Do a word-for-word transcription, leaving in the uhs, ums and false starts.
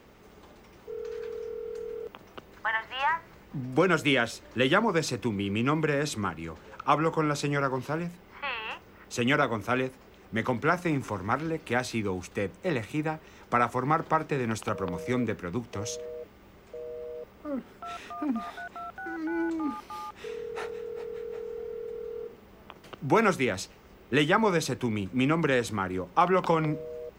Buenos días. Buenos días. Le llamo de Setumi. Mi nombre es Mario. ¿Hablo con la señora González? Sí. Señora González, me complace informarle que ha sido usted elegida para formar parte de nuestra promoción de productos. Buenos días. Le llamo de Setumi. Mi nombre es Mario. Hablo con...